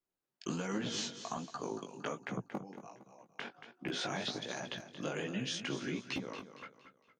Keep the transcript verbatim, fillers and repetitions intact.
Larry's uncle, Doctor Paul Abbott, decides that Larry needs to be cured.